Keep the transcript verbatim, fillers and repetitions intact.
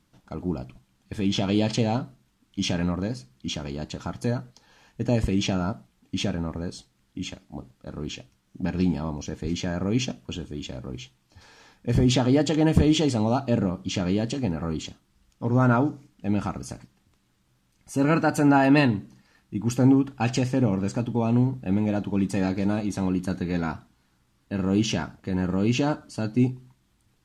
kalkulatu. F isa gehi H da, isaren ordez, isa gehi H jartzea, eta F isa da, isaren ordez, isa, bueno, erro isa, berdina, vamos, F isa erro isa, pues F isa erro isa. F isa gehi H ken F isa izango da, erro isa gehi H ken erro isa. Orduan hau, hemen jarrezaket. Zer gertatzen da hemen, ikusten dut, H zero ordezkatuko banu, hemen geratuko litzaidakena, izango litzatekela erro isa ken erro isa, zati